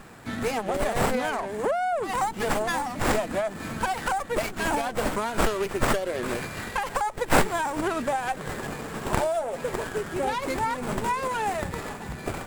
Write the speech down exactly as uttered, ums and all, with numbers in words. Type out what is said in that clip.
Damn, what's that smell? Woo! I hope it smells. Yeah, grab. I hope it hey, smells. Hey, grab the front so we can set her in there. I hope it smells real bad. Oh! You guys got the flower!